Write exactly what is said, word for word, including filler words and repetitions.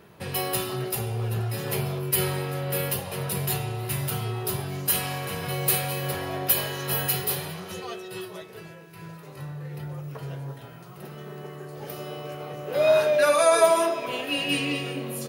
I don't need